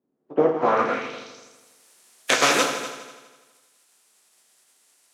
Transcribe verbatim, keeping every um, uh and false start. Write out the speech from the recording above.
dört vardır.